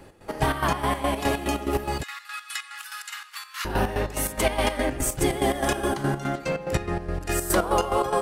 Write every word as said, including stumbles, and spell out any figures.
Stand still.